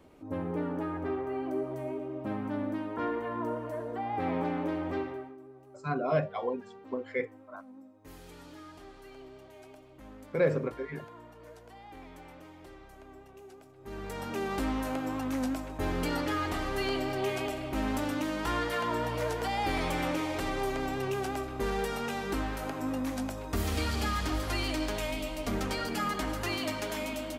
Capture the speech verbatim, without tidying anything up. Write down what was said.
A la vez está bueno, es un buen gesto para mí. Pero eso preferiría.